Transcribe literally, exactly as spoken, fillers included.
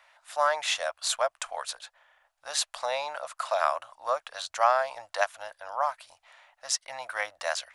flying ship swept towards it. This plain of cloud looked as dry, indefinite, and rocky as any great desert.